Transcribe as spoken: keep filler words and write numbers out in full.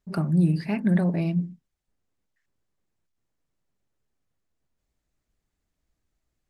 Còn gì khác nữa đâu em.